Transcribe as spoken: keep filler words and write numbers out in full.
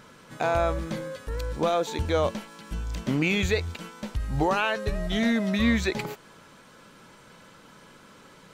Um, what else it got? Music, brand new music